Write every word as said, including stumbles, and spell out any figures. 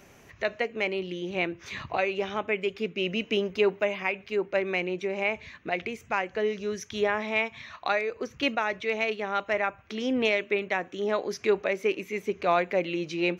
तब तक मैंने ली है। और यहाँ पर देखिए बेबी पिंक के ऊपर हेड के ऊपर मैंने जो है मल्टी स्पार्कल यूज़ किया है। और उसके बाद जो है यहाँ पर आप क्लीन नेयर पेंट आती हैं उसके ऊपर से इसे सिक्योर कर लीजिए।